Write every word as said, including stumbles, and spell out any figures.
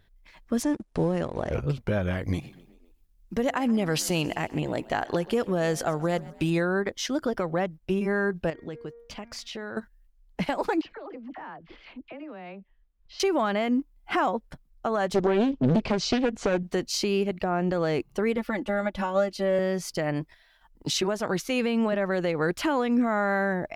It wasn't boil-like. Yeah, it was bad acne. But I've never seen acne like that. Like, it was a red beard. She looked like a red beard, but like with texture. It looked really bad. Anyway, she wanted help, allegedly, because she had said that she had gone to like three different dermatologists and she wasn't receiving whatever they were telling her.